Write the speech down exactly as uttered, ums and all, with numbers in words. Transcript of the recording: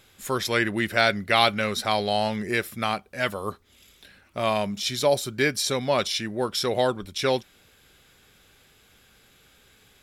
first lady we've had in God knows how long, if not ever. Um, she's also did so much. She worked so hard with the children.